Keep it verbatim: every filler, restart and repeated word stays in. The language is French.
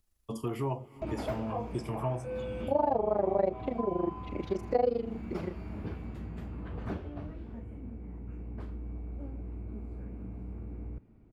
Autre jour, question, question chance. Ouais, ouais, ouais, tu, tu, j'essaye.